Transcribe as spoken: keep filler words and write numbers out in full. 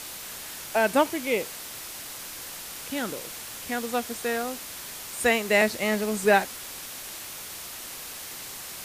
Uh, don't forget, candles. Candles are for sale. Saint Angela's got